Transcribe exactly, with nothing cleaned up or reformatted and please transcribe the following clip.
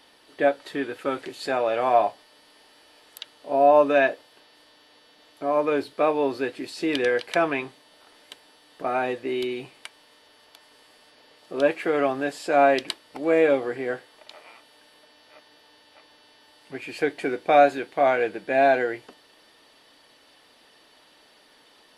up to the focus cell at all. All that, all those bubbles that you see there are coming by the electrode on this side way over here, which is hooked to the positive part of the battery.